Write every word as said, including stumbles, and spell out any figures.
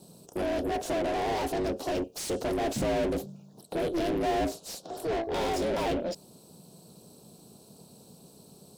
Great Metroid at all. I've only played Super Metroid. Great game though. Um, I